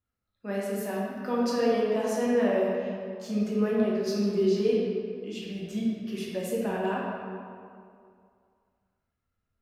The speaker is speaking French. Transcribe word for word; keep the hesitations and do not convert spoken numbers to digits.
Ouais, c'est ça. Quand, heu, il y a une personne, heu, qui me témoigne de son I V G, je lui dis que je suis passée par là